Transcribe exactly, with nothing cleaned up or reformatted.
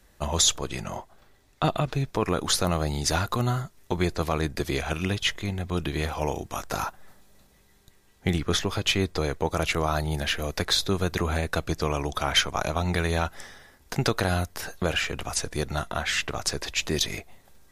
Hospodinu, a aby podle ustanovení zákona obětovali dvě hrdličky nebo dvě holoubata. Milí posluchači, to je pokračování našeho textu ve druhé kapitole Lukášova evangelia, tentokrát verše dvacet jedna až dvacet čtyři.